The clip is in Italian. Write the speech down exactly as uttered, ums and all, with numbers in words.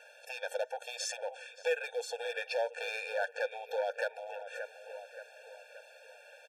Fino fra pochissimo per ricostruire ciò che è accaduto a Kabul.